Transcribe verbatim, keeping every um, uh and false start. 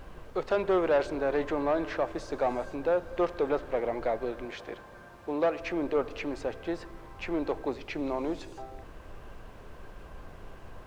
Ötən dövr ərzində regionların inkişafı istiqamətində dörd dövlət proqramı qəbul edilmişdir. Bunlar iki min dörd iki min səkkiz, iki min doqquz iki min on üç,